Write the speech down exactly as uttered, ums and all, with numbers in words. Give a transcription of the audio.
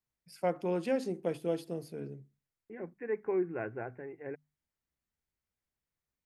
Biz farklı olacağı için ilk başta o açıdan söyledim. Yok, direkt koydular zaten.